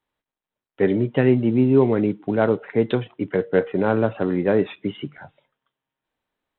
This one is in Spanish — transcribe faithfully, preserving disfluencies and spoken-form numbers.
Permite al individuo manipular objetos y perfeccionar las habilidades físicas.